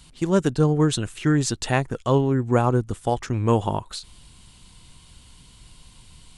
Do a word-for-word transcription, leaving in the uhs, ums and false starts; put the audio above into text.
He led the Delawares in a furious attack that utterly routed the faltering Mohawks.